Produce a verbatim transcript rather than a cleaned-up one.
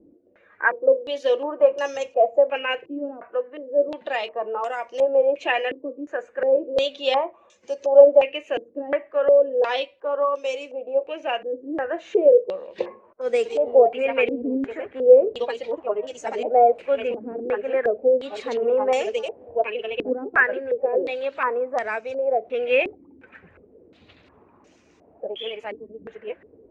आप लोग भी ज़रूर देखना मैं कैसे बनाती हूँ, आप लोग भी ज़रूर ट्राई करना। और आपने मेरे चैनल को भी सब्सक्राइब नहीं किया है तो तुरंत जाके सब्सक्राइब करो, लाइक करो, मेरी वीडियो को ज़्यादा से ज़्यादा शेयर करो। तो देखिए कोथिंबीर मेरी धुल चुकी है, मैं इसको निकालने के लिए रखूँगी छन्नी में। पूरा पानी निकाल देंगे, पानी ज़रा भी नहीं रखेंगे।